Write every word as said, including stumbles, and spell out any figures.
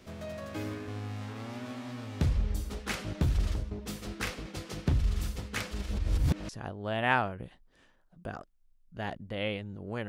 I let out about that day in the winter.